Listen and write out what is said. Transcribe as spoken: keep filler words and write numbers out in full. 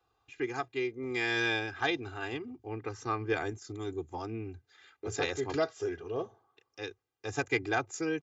Spiel gehabt gegen äh, Heidenheim und das haben wir eins zu null gewonnen. Was es ja hat geglatzelt, oder? Äh, es hat geglatzelt.